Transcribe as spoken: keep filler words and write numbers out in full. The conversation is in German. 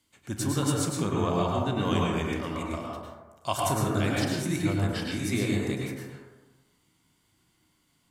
wird so das Zuckerrohr auch in der neuen Welt angewandt. achtzehnhunderteins schließlich hat ein Schlesier entdeckt,